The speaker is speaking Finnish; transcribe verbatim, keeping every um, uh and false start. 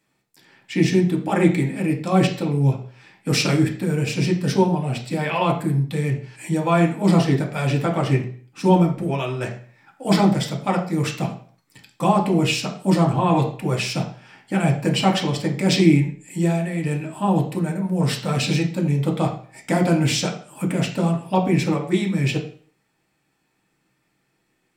Siinä syntyi parikin eri taistelua, jossa yhteydessä sitten suomalaiset jäi alakynteen ja vain osa siitä pääsi takaisin Suomen puolelle. Osan tästä partiosta kaatuessa, osan haavoittuessa ja näiden saksalaisten käsiin jääneiden haavoittuneiden muodostaessa sitten niin tota, käytännössä oikeastaan Lapin sodan viimeiset